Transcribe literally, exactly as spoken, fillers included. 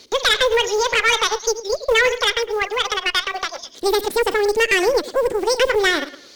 Jusqu'à la fin du mois de juillet pour avoir le tarif prévu, sinon jusqu'à la fin du mois d'août avec une augmentation des tarifs. Les inscriptions se font uniquement en ligne où vous trouverez un formulaire.